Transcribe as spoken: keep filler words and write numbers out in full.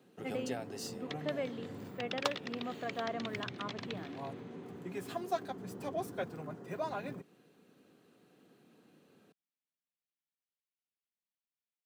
ദുഃഖവെള്ളി federal നിയമപ്രകാരമുള്ള അവധിയാണ്. 이게 삼, 사 카페 스타벅스까지 들어오면 대박 나겠네.